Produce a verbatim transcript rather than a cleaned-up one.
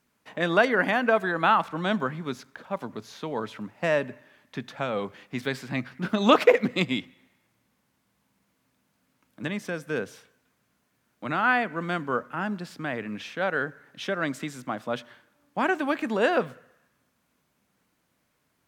And lay your hand over your mouth. Remember, he was covered with sores from head to toe. He's basically saying, look at me. And then he says this, when I remember, I'm dismayed, and shudder, shuddering seizes my flesh. Why do the wicked live?